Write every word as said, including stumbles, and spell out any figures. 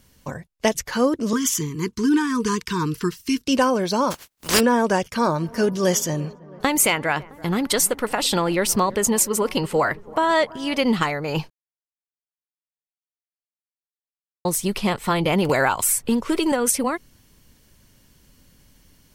That's code LISTEN at Blue Nile dot com for fifty dollars off. Blue Nile dot com, code LISTEN. I'm Sandra, and I'm just the professional your small business was looking for. But you didn't hire me. You can't find anywhere else, including those who aren't.